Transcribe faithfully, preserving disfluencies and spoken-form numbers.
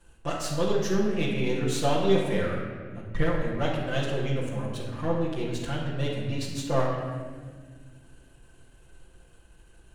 But some other German aviators saw the affair, apparently recognized our uniforms, and hardly gave us time to make a decent start.